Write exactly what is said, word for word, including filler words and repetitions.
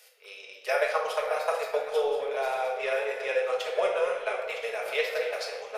Y ya dejamos atrás hace poco la día, el día de Nochebuena, la primera fiesta y la segunda